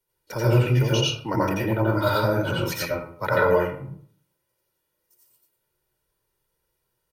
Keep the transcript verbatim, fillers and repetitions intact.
Estados Unidos mantiene una embajada en Asunción, Paraguay.